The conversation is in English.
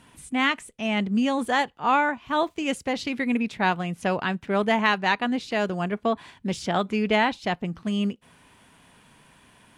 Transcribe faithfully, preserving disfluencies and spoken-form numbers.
snacks and meals that are healthy, especially if you're going to be traveling. So I'm thrilled to have back on the show the wonderful Michelle Dudash, Chef and Clean.